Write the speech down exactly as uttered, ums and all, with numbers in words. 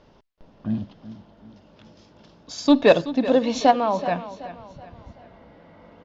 Супер, ты профессионалка.